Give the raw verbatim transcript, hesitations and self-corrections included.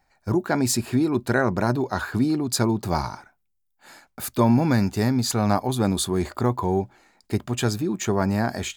Rukami si chvíľu trel bradu a chvíľu celú tvár. V tom momente myslel na ozvenu svojich krokov, keď počas vyučovania ešte